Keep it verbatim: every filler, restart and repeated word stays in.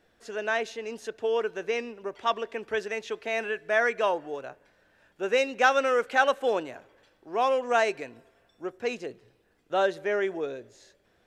to the nation in support of the then Republican presidential candidate Barry Goldwater, the then Governor of California, Ronald Reagan, repeated those very words.